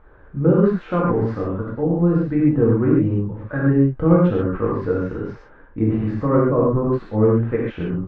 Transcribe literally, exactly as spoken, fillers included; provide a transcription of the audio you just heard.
Most troublesome had always been the reading of any torture processes in historical books or in fiction.